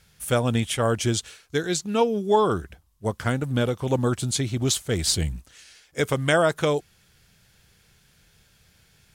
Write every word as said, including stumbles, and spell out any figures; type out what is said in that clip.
felony charges. There is no word what kind of medical emergency he was facing. If America